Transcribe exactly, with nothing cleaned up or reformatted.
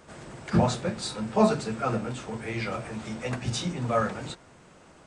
prospects and positive elements for Asia and the N P T environment.